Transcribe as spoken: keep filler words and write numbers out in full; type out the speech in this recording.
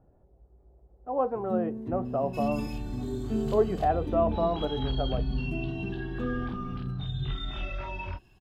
I wasn't really, no cell phone. Or you had a cell phone, but it just had like